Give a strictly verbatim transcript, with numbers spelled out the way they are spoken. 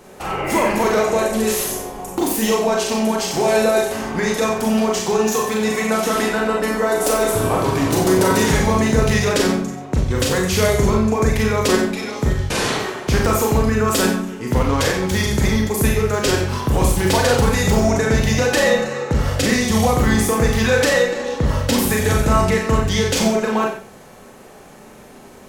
From for the badness. Pussy you watch too much Twilight. Me have too much guns up in living and traveling and on the right side. I don't think doing that living for me a kill them. Your friend try run but me kill a friend. Treat us someone me no send. If I no M V P pussy you no dread. Must me fire twenty-two them me kill you dead. Me you a priest so me kill you dead. Pussy them not get no date through them a